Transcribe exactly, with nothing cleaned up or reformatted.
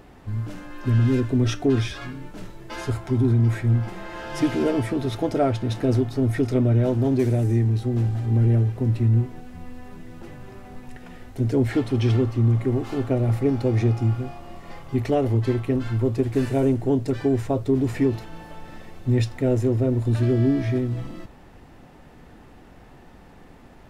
da maneira como as cores se reproduzem no filme. Se utilizar um filtro de contraste, neste caso vou utilizar um filtro amarelo, não degradê, mas um amarelo contínuo. Portanto, é um filtro de gelatina que eu vou colocar à frente da objetiva e, claro, vou ter que, vou ter que entrar em conta com o fator do filtro. Neste caso ele vai-me reduzir a luz em